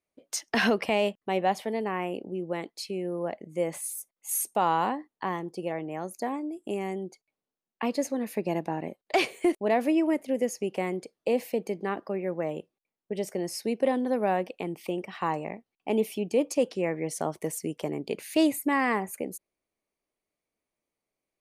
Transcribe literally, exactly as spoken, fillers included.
Okay, my best friend and I, we went to this spa, um, to get our nails done, and I just wanna forget about it. Whatever you went through this weekend, if it did not go your way, we're just gonna sweep it under the rug and think higher. And if you did take care of yourself this weekend and did face mask and